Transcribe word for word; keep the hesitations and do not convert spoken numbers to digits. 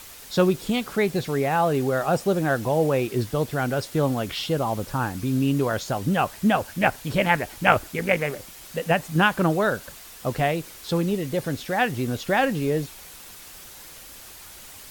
So we can't create this reality where us living our goal way is built around us feeling like shit all the time, being mean to ourselves. No, no, no, you can't have that. No, you're, you're, you're. That's not going to work, okay? So we need a different strategy, and the strategy is